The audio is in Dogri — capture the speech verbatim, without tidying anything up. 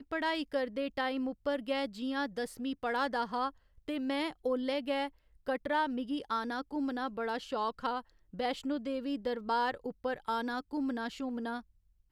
पढ़ाई करदे टाइम उप्पर गै जि'यां दसमीं पढ़ा दा हा ते में ओल्लै गै कटरा मिगी आना घुम्मना बड़ा शौक हा वैश्णो देवी दरबार उप्पर आना घुम्मना शूम्मना